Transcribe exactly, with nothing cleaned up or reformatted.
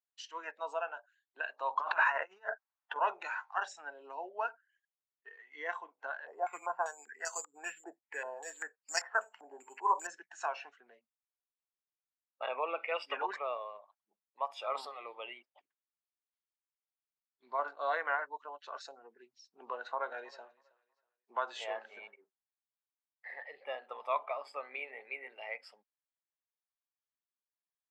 مش وجهة نظر انا، لا التوقعات الحقيقية ترجح ارسنال اللي هو ياخد ياخد مثلا ياخد نسبة نسبة مكسب من البطولة بنسبة تسعة وعشرين في المية. انا بقول لك يا اسطى بكره ماتش ارسنال وباريس. بار اه ايوه انا عارف بكره ماتش ارسنال وباريس، نبقى نتفرج عليه سوا بعد الشغل يعني. انت انت متوقع اصلا مين مين اللي هيكسب؟